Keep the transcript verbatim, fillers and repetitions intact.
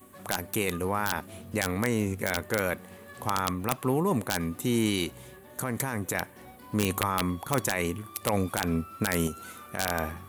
การเกณฑ์หรือว่ายังไม่เกิดความรับรู้ร่วมกันที่ค่อนข้างจะมีความเข้าใจตรงกันใน